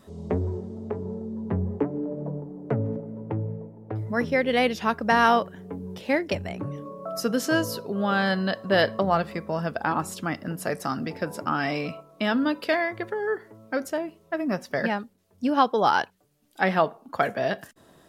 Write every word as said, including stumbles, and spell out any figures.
We're here today to talk about caregiving. So this is one that a lot of people have asked my insights on because I am a caregiver, I would say. I think that's fair. Yeah, you help a lot. I help quite a bit.